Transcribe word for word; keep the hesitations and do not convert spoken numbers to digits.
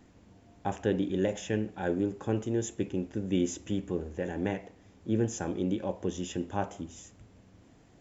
After the election, I will continue speaking to these people that I met, even some in the opposition parties.